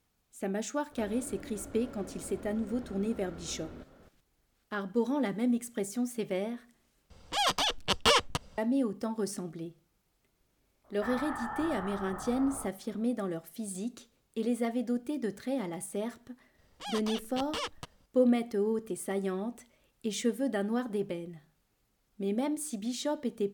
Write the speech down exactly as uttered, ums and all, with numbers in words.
Sa mâchoire carrée s'est crispée quand il s'est à nouveau tourné vers Bishop. Arborant la même expression sévère, jamais autant ressemblé. Leur hérédité amérindienne s'affirmait dans leur physique et les avait dotés de traits à la serpe, de nez fort, pommettes hautes et saillantes et cheveux d'un noir d'ébène. Mais même si Bishop était